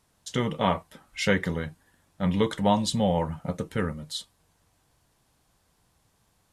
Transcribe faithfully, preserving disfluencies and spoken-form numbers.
stood up shakily and looked once more at the pyramids.